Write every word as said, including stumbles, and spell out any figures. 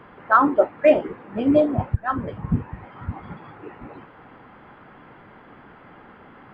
The sound of pins ringing and rumbling.